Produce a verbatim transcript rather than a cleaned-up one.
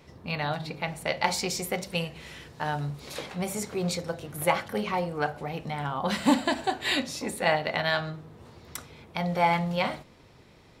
You know, she kind of said, actually she said to me, um, Missus Green should look exactly how you look right now, she said. And, um, and then, yeah.